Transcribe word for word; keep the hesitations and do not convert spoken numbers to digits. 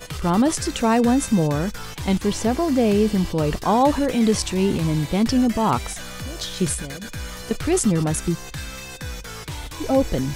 promised to try once more, and for several days employed all her industry in inventing a box, which, she said, the prisoner must be open.